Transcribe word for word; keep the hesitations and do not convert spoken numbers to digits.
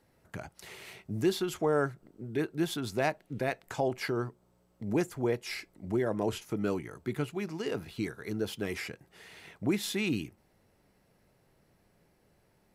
This is where this is that that culture with which we are most familiar, because we live here in this nation. We see